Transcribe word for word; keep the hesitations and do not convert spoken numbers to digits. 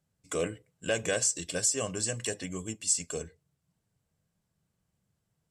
Piscicole, l'Agasse est classée en deuxième catégorie piscicole.